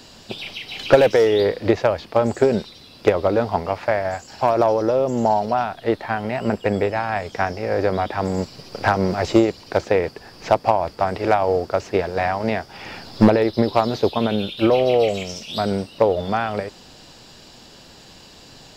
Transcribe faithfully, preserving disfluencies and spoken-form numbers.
ก็เลยไปรีเสิร์ชเพิ่มขึ้นเกี่ยวกับเรื่องของกาแฟพอเราเริ่มมองว่าไอ้ทางเนี้ยมันเป็นไปได้การที่เราจะมาทำทำอาชีพเกษตรซัพพอร์ตตอนที่เราเกษียณแล้วเนี่ยมันเลยมีความรู้สึกว่ามันโล่งมันโปร่งมากเลย